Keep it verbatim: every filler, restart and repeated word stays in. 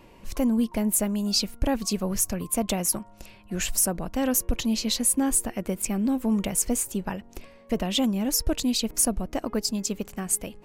W ten weekend zamieni się w prawdziwą stolicę jazzu. Już w sobotę rozpocznie się szesnasta edycja Novum Jazz Festival. Wydarzenie rozpocznie się w sobotę o godzinie dziewiętnastej.